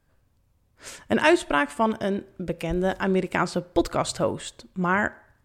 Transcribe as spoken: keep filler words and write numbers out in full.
Een uitspraak van een bekende Amerikaanse podcasthost, maar